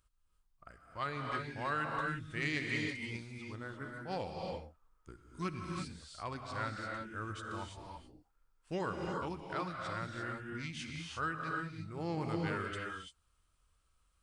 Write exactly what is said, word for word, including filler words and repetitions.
I find it hard to convey things when I recall the goodness of Alexander and Aristotle. For without Alexander, we should hardly have known of Aristotle.